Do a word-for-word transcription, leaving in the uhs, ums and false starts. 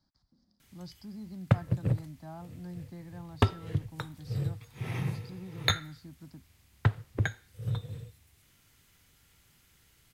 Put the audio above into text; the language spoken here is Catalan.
L'estudi d'impacte ambiental no integra en la seva documentació l'estudi d'ordenació i protecció.